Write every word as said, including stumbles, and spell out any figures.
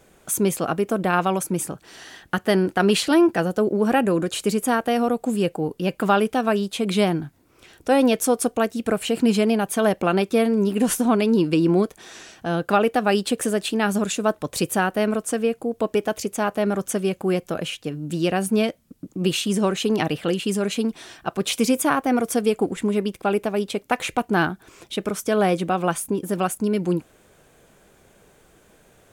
smysl, aby to dávalo smysl. A ten, ta myšlenka za tou úhradou do čtyřicátého roku věku je kvalita vajíček žen. To je něco, co platí pro všechny ženy na celé planetě, nikdo z toho není vyjmut. Kvalita vajíček se začíná zhoršovat po třicátém roce věku, po třicátém pátém roce věku je to ještě výrazně vyšší zhoršení a rychlejší zhoršení a po čtyřicátém roce věku už může být kvalita vajíček tak špatná, že prostě léčba vlastní, se vlastními buňkami